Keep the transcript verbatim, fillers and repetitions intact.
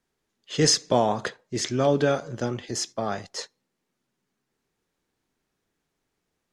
His bark is louder than his bite.